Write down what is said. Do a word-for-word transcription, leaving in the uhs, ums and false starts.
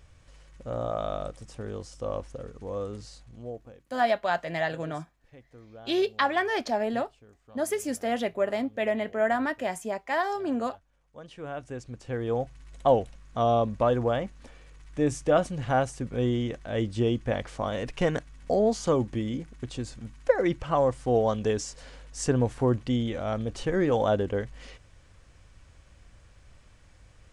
Uh, tutorial stuff, there it was. Wallpaper. Todavía pueda tener alguno. Y hablando de Chabelo, no sé si ustedes recuerden, pero en el programa que hacía cada domingo... Once you have this material... Oh, um, by the way, this doesn't have to be a JPEG file. It can also be, which is very powerful on this Cinema four D uh, material editor,